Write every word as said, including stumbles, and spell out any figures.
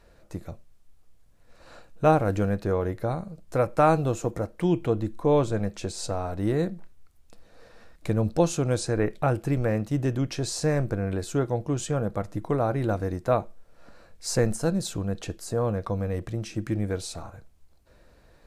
La ragione teorica, trattando soprattutto di cose necessarie, che non possono essere altrimenti, deduce sempre nelle sue conclusioni particolari la verità, senza nessuna eccezione, come nei principi universali.